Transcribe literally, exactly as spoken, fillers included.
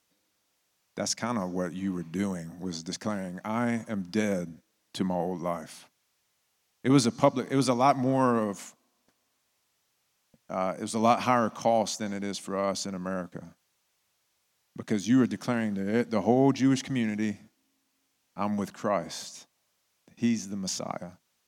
That's kind of what you were doing, was declaring, I am dead to my old life. It was a public, it was a lot more of, uh, it was a lot higher cost than it is for us in America. Because you were declaring to the whole Jewish community, I'm with Christ. He's the Messiah.